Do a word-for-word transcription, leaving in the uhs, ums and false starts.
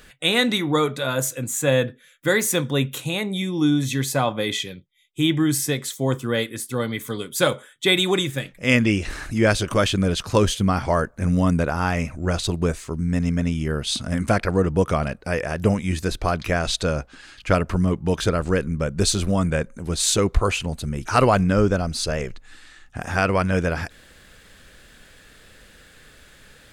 Andy wrote to us and said, very simply, can you lose your salvation? Hebrews six, four through eight is throwing me for a loop. So, J D, what do you think? Andy, you asked a question that is close to my heart and one that I wrestled with for many, many years. In fact, I wrote a book on it. I, I don't use this podcast to try to promote books that I've written, but this is one that was so personal to me. How do I know that I'm saved? How do I know that I...